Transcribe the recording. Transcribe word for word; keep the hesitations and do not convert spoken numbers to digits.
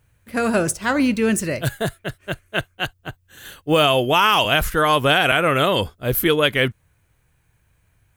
Co-host, how are you doing today? Well, wow. After all that, I don't know. I feel like I've